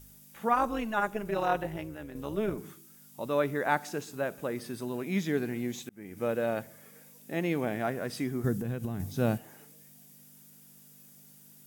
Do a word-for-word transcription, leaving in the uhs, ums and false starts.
Probably not going to be allowed to hang them in the Louvre. Although I hear access to that place is a little easier than it used to be. But uh, anyway, I, I see who heard the headlines. Uh,